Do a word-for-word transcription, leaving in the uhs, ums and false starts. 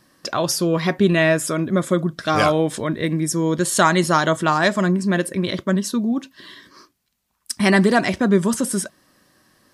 auch so Happiness und immer voll gut drauf ja. und irgendwie so the sunny side of life und dann ging es mir jetzt irgendwie echt mal nicht so gut. Ja, dann wird einem echt mal bewusst, dass das